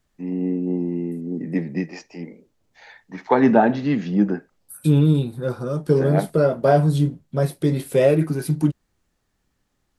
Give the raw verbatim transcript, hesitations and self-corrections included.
de, de, de, de, de qualidade de vida, Sim, aham, pelo menos certo? para bairros de, mais periféricos, assim,